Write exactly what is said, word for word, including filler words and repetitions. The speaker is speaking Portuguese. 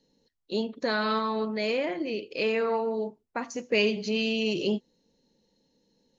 Então, nele, eu participei de